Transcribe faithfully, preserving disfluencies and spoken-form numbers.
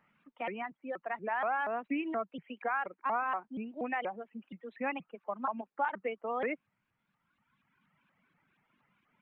que habían sido trasladadas sin notificar a ninguna de las dos instituciones que formamos parte de todo esto.